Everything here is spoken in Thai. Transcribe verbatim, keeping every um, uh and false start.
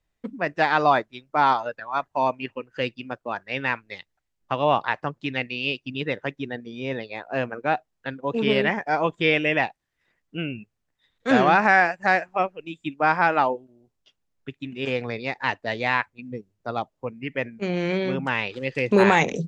มันจะอร่อยจริงเปล่าเออแต่ว่าพอมีคนเคยกินมาก่อนแนะนำเนี่ยเขาก็บอกอ่ะต้องกินอันนี้กินนี้เสร็จค่อยกินอันนี้อะไรเงี้ยเออมันก็มันโอเคอือหือนะเออโอเคเลยแหละอืมแต่อืมว่าถ้าถ้าเพราะคนนี้คิดว่าถ้าเราไปกินเองอะไรเนี้ยอาจจะยากนิดหนึ่งสำหรับคนที่เป็นอืมมือใหม่ที่ไม่เคยทามือใหม่น